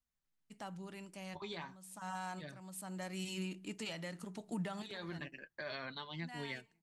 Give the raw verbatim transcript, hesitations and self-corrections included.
ditaburin kayak Oh iya, kremesan, iya, kremesan dari itu ya, dari kerupuk udang itu iya bukan? benar. Eh, namanya Nah, kuyang.